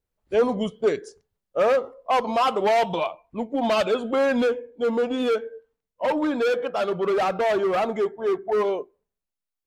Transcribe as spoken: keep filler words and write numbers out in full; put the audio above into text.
Enugu steeti ọ bụ mmadụ ọ bụ nnukwu mmadụ ezigbo ene na-emeri ihe ọwụ na eketa n'obodo ya adọ ya a na-ekwu ekwu